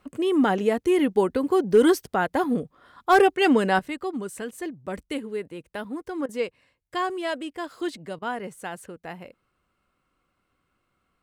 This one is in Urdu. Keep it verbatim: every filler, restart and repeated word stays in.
اپنی مالیاتی رپورٹوں کو درست پاتا ہوں اور اپنے منافع کو مسلسل بڑھتے ہوئے دیکھتا ہوں تو مجھے کامیابی کا خوشگوار احساس ہوتا ہے۔